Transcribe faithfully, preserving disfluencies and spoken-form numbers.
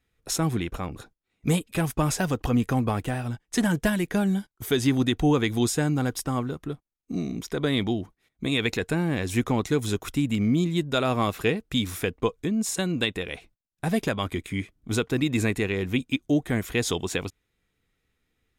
sans vous les prendre. Mais quand vous pensez à votre premier compte bancaire, tu sais, dans le temps à l'école, là, vous faisiez vos dépôts avec vos scènes dans la petite enveloppe. Là. Hum, c'était bien beau. Mais avec le temps, ce vieux compte-là vous a coûté des milliers de dollars en frais, puis vous ne faites pas une scène d'intérêt. Avec la Banque Q, vous obtenez des intérêts élevés et aucun frais sur vos services.